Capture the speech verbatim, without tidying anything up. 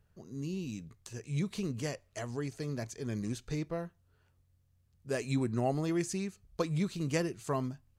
need to, you can get everything that's in a newspaper that you would normally receive, but you can get it from